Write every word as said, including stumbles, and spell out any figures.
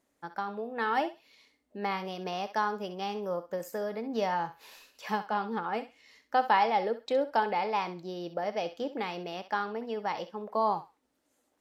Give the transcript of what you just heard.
Mà con muốn nói mà ngày mẹ con thì ngang ngược từ xưa đến giờ. Cho con hỏi, có phải là lúc trước con đã làm gì bởi vậy kiếp này mẹ con mới như vậy không cô?